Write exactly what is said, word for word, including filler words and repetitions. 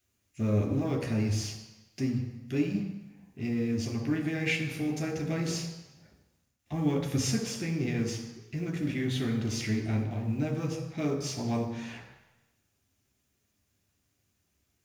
The lowercase d b is an abbreviation for database. I worked for sixteen years in the computer industry and I never heard someone